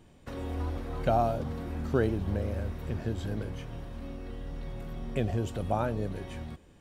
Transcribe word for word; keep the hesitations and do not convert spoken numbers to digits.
God created man in his image, in his divine image.